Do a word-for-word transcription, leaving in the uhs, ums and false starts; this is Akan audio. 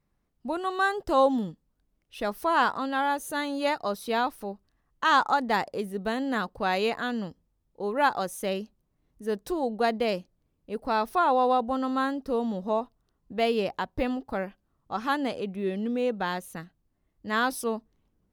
Bonumantɔ mu hwɛfo a ɔno ara san yɛ ɔsoafo a ɔda edziban nakɔayɛ ano, Owura Osei, dze too gua dɛ ekuafo a wɔwɔ Bonumantɔ mu hɔ bɛyɛ apem kor, ɔha na aduonum ebiasa. Naaso